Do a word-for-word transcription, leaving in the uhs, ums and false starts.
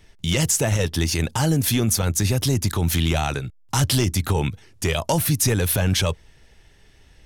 Jetzt erhältlich in allen vierundzwanzig Athletikum-Filialen. Athletikum, der offizielle Fanshop